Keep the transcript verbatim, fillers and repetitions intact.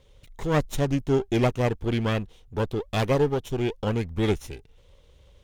বৃক্ষাচ্ছাদিত এলাকার পরিমাণ গত এগারো বছরে অনেক বেড়েছে।